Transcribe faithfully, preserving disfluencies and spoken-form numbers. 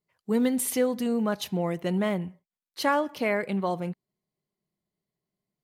Women still do much more than men. Childcare involving